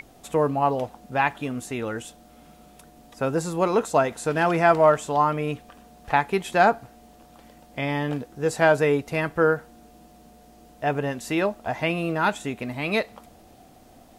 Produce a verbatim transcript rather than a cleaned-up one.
store model vacuum sealers. So this is what it looks like. So now we have our salami packaged up, and this has a tamper evident seal, a hanging notch so you can hang it.